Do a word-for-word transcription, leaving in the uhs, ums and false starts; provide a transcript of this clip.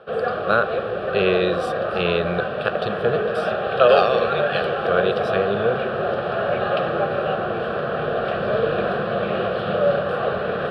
That is in Captain Phillips. Oh, okay. Do I need to say any more?